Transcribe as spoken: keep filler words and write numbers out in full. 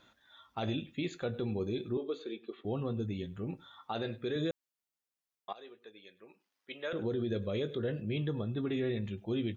அதில் ஃபீஸ் கட்டும்போது ரூபஸ்ரீக்கு போன் வந்தது என்றும் அதன் பிறகு மாறிவிட்டது என்றும் பின்னர் ஒருவித பயத்துடன் மீண்டும் வந்துவிடுகிறேன் என்று கூறிவிட்டு